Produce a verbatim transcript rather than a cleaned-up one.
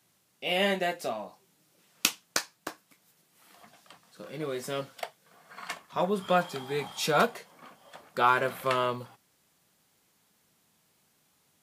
And that's all. So anyways, um, how was Boston Big Chuck? Got it from